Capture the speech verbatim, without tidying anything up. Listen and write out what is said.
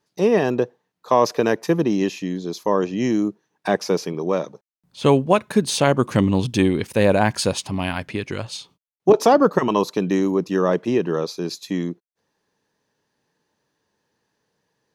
and cause connectivity issues as far as you accessing the web. So what could cybercriminals do if they had access to my I P address? What cybercriminals can do with your I P address is to